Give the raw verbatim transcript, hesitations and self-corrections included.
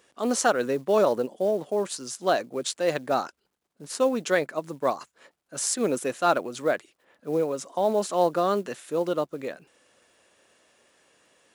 On the Saturday they boiled an old horse's leg which they had got, and so we drank of the broth as soon as they thought it was ready, and when it was almost all gone they filled it up again.